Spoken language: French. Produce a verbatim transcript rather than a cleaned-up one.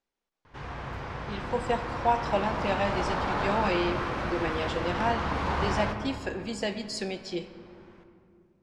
Il faut faire croître l'intérêt des étudiants et, de manière générale, des actifs vis-à-vis de ce métier.